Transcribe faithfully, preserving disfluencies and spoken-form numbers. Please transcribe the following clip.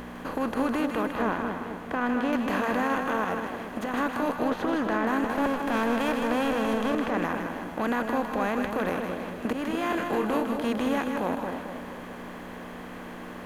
হুদহুদে টটা কাঙ্গের ধারা আর ᱡᱟᱦᱟᱸ ᱠᱚ ᱩᱥᱩᱞ ᱫᱟᱲᱟᱝ ᱠᱷᱚᱱ ᱠᱟᱸᱜᱮ ᱞᱮ ᱞᱤᱸᱜᱤᱱ ᱠᱟᱱᱟ ᱚᱱᱟ ᱠᱚ ᱯᱚᱭᱮᱱᱴ ᱠᱚᱨᱮ ᱫᱷᱤᱨᱤᱭᱟᱱ ᱩᱰᱩᱠ ᱜᱤᱰᱤᱭᱟᱜ ᱠᱚ